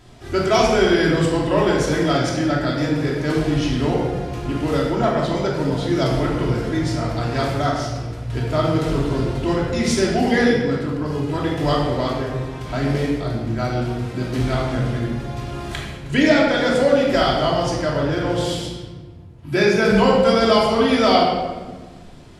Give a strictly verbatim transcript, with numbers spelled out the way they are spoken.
Detrás de los controles en la esquina caliente Teuti-Shiró, y por alguna razón desconocida, muerto de risa, allá atrás, está nuestro productor, y según él, nuestro productor y cuarto bate, Jaime Almiral de Pinar del Río. Vía telefónica, damas y caballeros, desde el norte de la Florida,